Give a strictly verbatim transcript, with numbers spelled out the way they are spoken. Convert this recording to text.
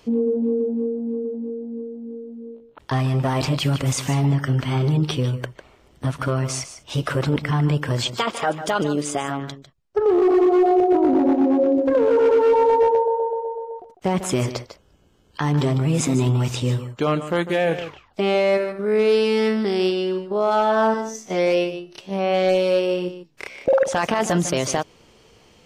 I invited your best friend, the companion cube. Of course, he couldn't come because... That's how dumb you sound. That's it. I'm done reasoning with you. Don't forget. There really was a cake. Sarcasm, say yourself.